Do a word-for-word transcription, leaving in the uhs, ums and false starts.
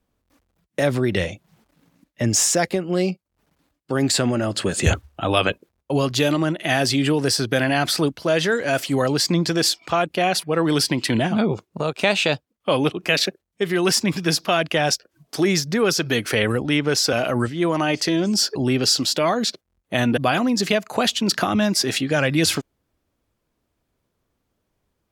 every day. And secondly, bring someone else with you. I love it. Well, gentlemen, as usual, this has been an absolute pleasure. Uh, if you are listening to this podcast, what are we listening to now? Oh, little Kesha. Oh, little Kesha. If you're listening to this podcast, please do us a big favor. Leave us a, a review on iTunes. Leave us some stars. And by all means, if you have questions, comments, if you got ideas for